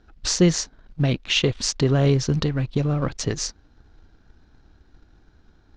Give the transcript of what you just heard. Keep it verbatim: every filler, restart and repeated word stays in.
Psi's makeshifts, delays and irregularities.